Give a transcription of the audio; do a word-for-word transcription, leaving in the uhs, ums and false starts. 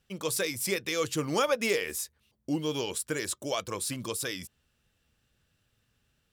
cinco, seis, siete, ocho, nueve, diez. uno, dos, tres, cuatro, cinco, seis.